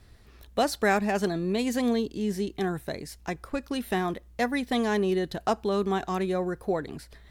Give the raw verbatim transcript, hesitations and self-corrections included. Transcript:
Buzzsprout has an amazingly easy interface. I quickly found everything I needed to upload my audio recordings.